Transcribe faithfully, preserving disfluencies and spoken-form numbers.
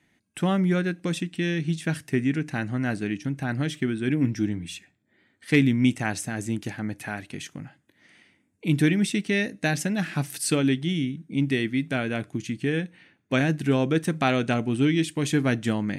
تو هم یادت باشه که هیچ وقت تدی رو تنها نذاری، چون تنهاش که بذاری اونجوری میشه. خیلی میترسه از این که همه ترکش کنن. اینطوری میشه که در سن هفت سالگی این دیوید برادر کوچیکه باید رابط برادر بزرگش باشه و جامعه.